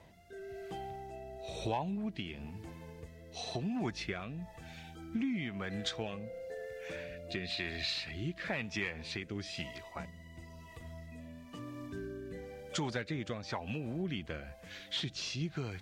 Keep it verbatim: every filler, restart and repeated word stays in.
黄屋顶，红木墙，绿门窗，真是谁看见谁都喜欢。住在这幢小木屋里的是七个